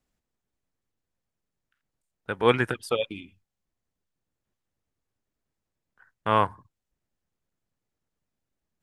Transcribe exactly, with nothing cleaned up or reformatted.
طب قول لي، طب سؤال. اه.